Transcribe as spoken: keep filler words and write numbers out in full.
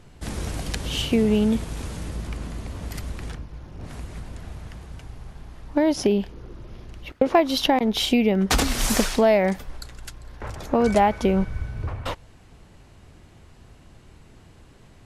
Shooting. Where is he? What if I just try and shoot him with a flare? What would that do?